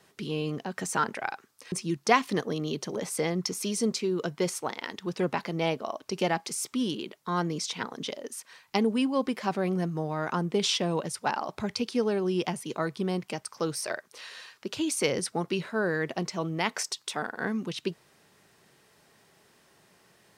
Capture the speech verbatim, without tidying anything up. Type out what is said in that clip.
being a Cassandra. So you definitely need to listen to season two of This Land with Rebecca Nagle to get up to speed on these challenges. And we will be covering them more on this show as well, particularly as the argument gets closer. The cases won't be heard until next term, which begins